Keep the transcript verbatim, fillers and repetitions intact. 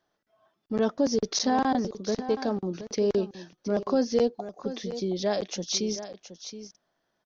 Murakoze cane ku gateka muduteye, murakoze kutugirira ico cizere.